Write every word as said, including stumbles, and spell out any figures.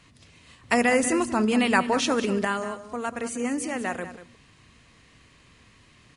Agradecemos también el apoyo brindado por la Presidencia de la República.